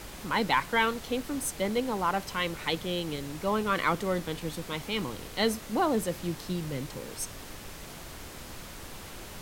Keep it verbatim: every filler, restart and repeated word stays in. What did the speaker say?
My background came from spending a lot of time hiking and going on outdoor adventures with my family, as well as a few key mentors.